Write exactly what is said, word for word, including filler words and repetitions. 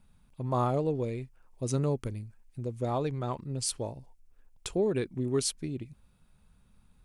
A mile away was an opening in the valley mountainous wall. Toward it we were speeding.